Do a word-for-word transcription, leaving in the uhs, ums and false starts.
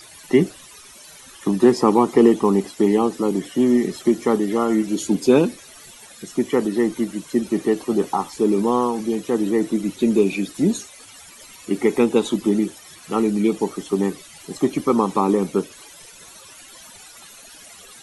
Je voudrais savoir quelle est ton expérience là-dessus. Est-ce que tu as déjà eu du soutien? Est-ce que tu as déjà été victime peut-être de harcèlement ou bien tu as déjà été victime d'injustice et quelqu'un t'a soutenu dans le milieu professionnel? Est-ce que tu peux m'en parler un peu?